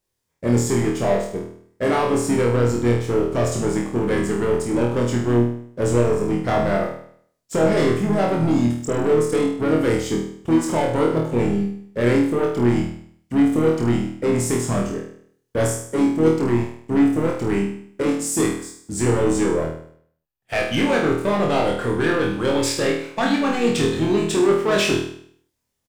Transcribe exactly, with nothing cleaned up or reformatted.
in the city of Charleston. And obviously their residential customers include Exit Realty, Low Country Group, as well as Elite Manor. So hey, if you have a need for real estate renovation, please call Bert McQueen at eight four three, three four three, eight six zero zero. That's eight four three, three four three, eight six zero zero. Have you ever thought about a career in real estate? Are you an agent who needs a refresher?